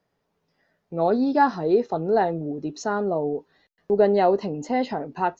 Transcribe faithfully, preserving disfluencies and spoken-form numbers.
我依家喺粉嶺蝴蝶山路，附近有停車場泊車